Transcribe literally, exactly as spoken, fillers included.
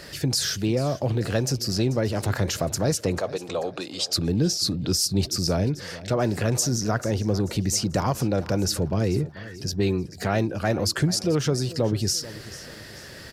Ich finde es schwer, auch eine Grenze zu sehen, weil ich einfach kein Schwarz-Weiß-Denker bin, glaube ich zumindest, das nicht zu sein. Ich glaube, eine Grenze sagt eigentlich immer so, okay, bis hier darf und dann ist vorbei. Deswegen rein, rein aus künstlerischer Sicht, glaube ich, ist